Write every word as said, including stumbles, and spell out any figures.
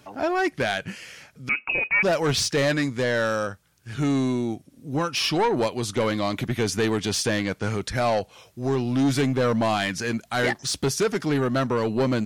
I like that. The people that were standing there who weren't sure what was going on because they were just staying at the hotel were losing their minds. And I yes. specifically remember a woman